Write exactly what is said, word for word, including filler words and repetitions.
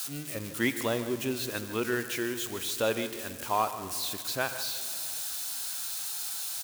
and Greek languages and literatures were studied and taught with success.